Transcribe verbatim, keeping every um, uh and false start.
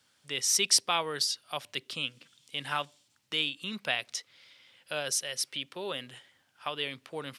the six powers of the king and how they impact us as people and how they're important